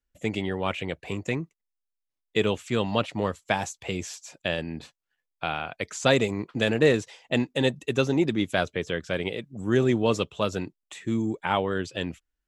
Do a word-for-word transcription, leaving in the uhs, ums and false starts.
thinking you're watching a painting, it'll feel much more fast-paced and uh, exciting than it is. And and it, it doesn't need to be fast-paced or exciting. It really was a pleasant two hours and